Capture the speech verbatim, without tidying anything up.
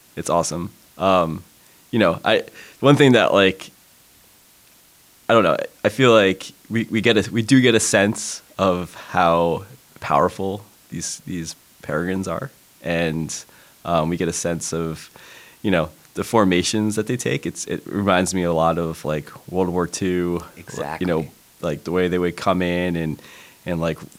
It's awesome. Um, you know, I one thing that like I don't know. I feel like we, we get a we do get a sense of how powerful these these peregrines are, and um, we get a sense of, you know, the formations that they take. It's it reminds me a lot of like World War Two. Exactly. You know, like the way they would come in and and like